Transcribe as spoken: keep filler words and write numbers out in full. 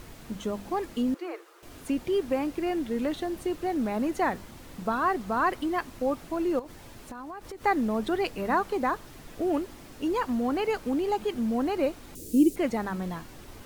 ᱡᱚᱠᱷᱚᱱ ᱤᱧᱨᱮᱱ city bank ᱨᱮᱱ ᱨᱤᱞᱮᱥᱚᱱᱥᱤᱯ ᱨᱮᱱ ᱢᱮᱱᱮᱡᱟᱨ ᱵᱟᱨ ᱵᱟᱨ ᱤᱧᱟᱹᱜ ᱯᱳᱨᱴᱯᱷᱳᱞᱤᱭᱳ ᱥᱟᱶᱟᱨ ᱪᱮᱛᱟᱱ ᱱᱚᱡᱚᱨᱮ ᱮᱲᱟᱣ ᱠᱮᱫᱟ ᱩᱱ ᱤᱧᱟᱹᱜ ᱢᱚᱱᱮᱨᱮ ᱩᱱᱤ ᱞᱟᱹᱜᱤᱫ ᱢᱚᱱᱮᱨᱮ ᱦᱤᱨᱠᱟᱹ ᱡᱟᱱᱟᱢ ᱮᱱᱟ ᱾